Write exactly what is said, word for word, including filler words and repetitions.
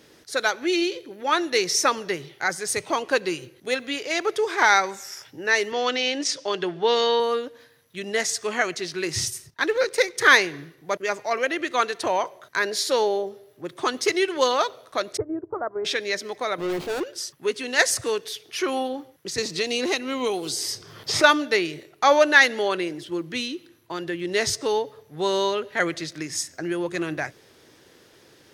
so that we, one day, someday, as they say, conquer day, will be able to have nine mornings on the World UNESCO Heritage List. And it will take time, but we have already begun to talk. And so, with continued work, continued collaboration, yes, more collaborations, with UNESCO through Missus Janelle Henry Rose, someday, our nine mornings will be on the UNESCO World Heritage List, and we're working on that.